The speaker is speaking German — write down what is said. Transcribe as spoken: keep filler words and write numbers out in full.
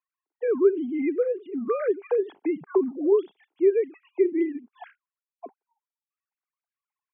Er wurde jeweils im Wahlkreis Bistum Groß direkt gewählt.